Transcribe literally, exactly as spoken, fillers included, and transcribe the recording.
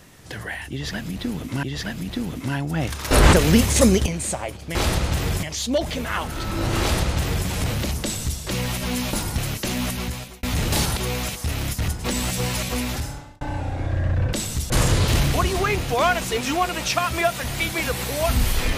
The rat. You just let me do it. My, you just let me do it my way. Delete from the inside, man. And smoke him out. What are you waiting for, honestly? You wanted to chop me up and feed me the poor?